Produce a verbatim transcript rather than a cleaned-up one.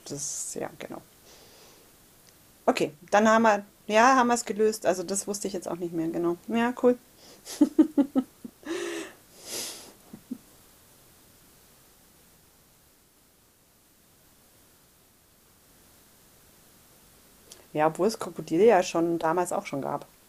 das, ja, genau. Okay, dann haben wir, ja, haben wir es gelöst. Also das wusste ich jetzt auch nicht mehr, genau. Ja, cool. Ja, obwohl es Krokodile ja schon damals auch schon gab.